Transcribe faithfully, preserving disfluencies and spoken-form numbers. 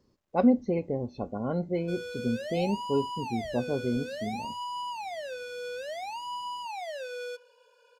Damit zählt der Chagansee zu den zehn größten Süßwasserseen Chinas.